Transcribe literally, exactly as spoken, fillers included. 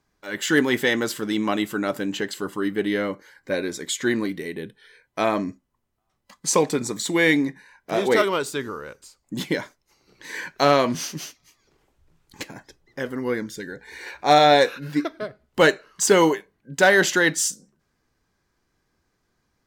extremely famous for the money for nothing, chicks for free video that is extremely dated. Um, Sultans of Swing. Uh, He's wait. talking about cigarettes. Yeah. Um, God, Evan Williams cigarette. Uh, the, but so Dire Straits